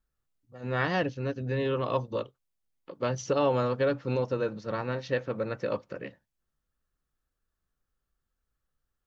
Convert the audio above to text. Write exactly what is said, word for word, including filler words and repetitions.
انا عارف انها تديني لون افضل، بس اه ما انا بكلمك في النقطه ديت بصراحه، انا شايفها بناتي اكتر يعني.